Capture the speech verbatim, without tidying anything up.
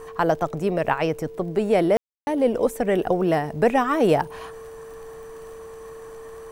على تقديم الرعاية الطبية للأسر الأولى بالرعاية.